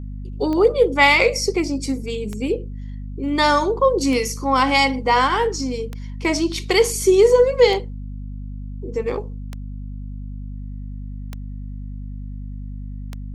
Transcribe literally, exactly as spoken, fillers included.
O universo que a gente vive não condiz com a realidade que a gente precisa viver. Entendeu?